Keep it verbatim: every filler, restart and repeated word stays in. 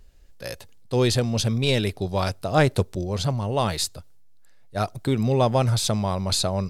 toi semmoisen mielikuva, että aitopuu on samanlaista. Ja kyllä mulla vanhassa maailmassa on